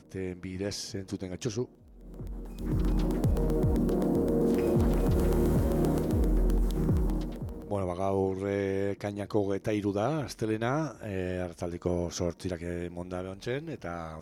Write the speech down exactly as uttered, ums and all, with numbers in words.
ten bidez entzuten gatxozu. Bueno, ba, gaur e, kainako eta hiru da, astelena, e, hartzaldeko sortzirak emonda behontzen, eta